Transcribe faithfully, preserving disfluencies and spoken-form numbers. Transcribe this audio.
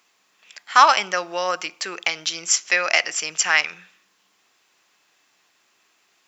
How in the world did two engines fail at the same time